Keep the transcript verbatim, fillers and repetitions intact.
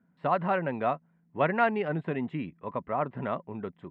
సాధారణంగా వర్ణాన్ని అనుసరించి ఒక ప్రార్థన ఉండొచ్చు.